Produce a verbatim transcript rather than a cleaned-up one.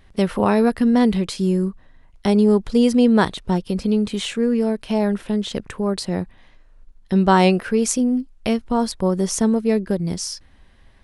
Therefore I recommend her to you, and you will please me much by continuing to shew your care and friendship towards her, and by increasing, if possible, the sum of your goodness.